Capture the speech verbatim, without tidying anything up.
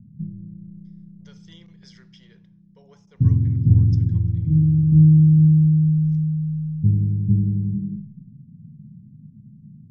The theme is repeated, but with the broken chords accompanying the melody.